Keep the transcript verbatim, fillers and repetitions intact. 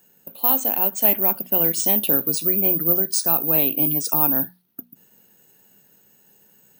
The plaza outside Rockefeller Center was renamed Willard Scott Way in his honor.